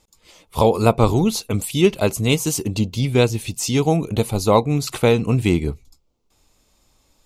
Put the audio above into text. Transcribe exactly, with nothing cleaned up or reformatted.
Frau Laperrouze empfiehlt als Nächstes die Diversifizierung der Versorgungsquellen und -wege.